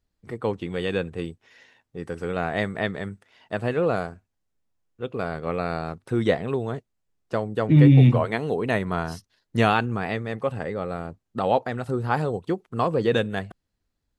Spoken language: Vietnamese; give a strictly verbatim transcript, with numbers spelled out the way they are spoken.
cái câu chuyện về gia đình thì thì thực sự là em em em em thấy rất là rất là gọi là thư giãn luôn ấy, trong trong cái cuộc gọi Ừ. ngắn ngủi này mà nhờ anh mà em em có thể gọi là đầu óc em nó thư thái hơn một chút, nói về gia đình này.